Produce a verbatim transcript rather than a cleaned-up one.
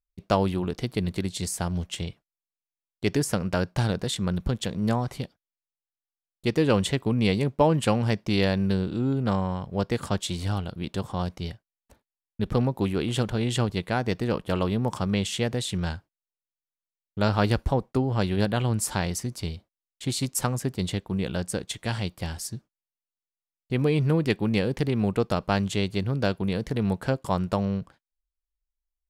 tàu dù là thế cho nên chỉ đi chỉ sao một chế chỉ tới sẵn đời ta là tới chỉ mình phân trận nhỏ thế chỉ tới rồng chơi của nhiều nhưng bao rồng hay tiền nữ nó qua tới khó chỉ do là vì cho khó tiền nữ phân mất của dù ít sâu thôi ít sâu chỉ cá thì tới rồng cho lâu những một khó mê xe tới chỉ mà là họ nhập phao tu họ dù đã lon xài xứ chế chỉ chỉ trắng xứ tiền chơi của nhiều là giờ chỉ cá hay trả xứ thì mới nuôi chỉ của nhiều thế thì một chỗ tòa bàn chế chỉ hôm đó của nhiều thế thì một khắc còn tông